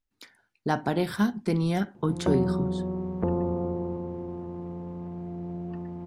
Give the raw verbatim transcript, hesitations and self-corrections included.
La pareja tenía ocho hijos.